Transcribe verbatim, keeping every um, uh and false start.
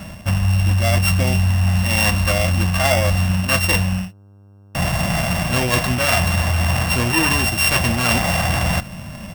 your guide scope, and uh, your power, and that's it. Well, welcome back. So here it is, the second night.